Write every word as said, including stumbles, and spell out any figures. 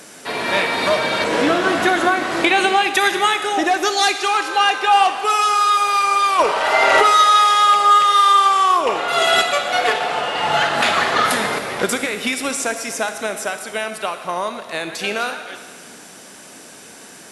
Hey, bro. You don't like George Michael? He doesn't like George Michael! He doesn't like George Michael! Boo! Boo! It's okay, he's with sexy saxman saxograms dot com and Tina.